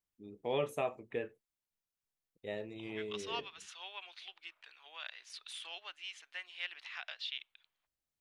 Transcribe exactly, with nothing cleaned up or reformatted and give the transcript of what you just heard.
الحوار صعب بجد هو بيبقى يعني. صعب بس هو مطلوب جدا. هو الص- الصعوبة دي صدقني هي اللي بتحقق شيء.